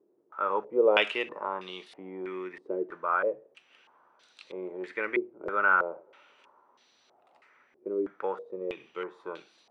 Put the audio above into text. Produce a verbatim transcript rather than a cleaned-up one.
I hope you like it, and if you decide to buy it, and it's gonna be I'm gonna gonna be posting it very soon.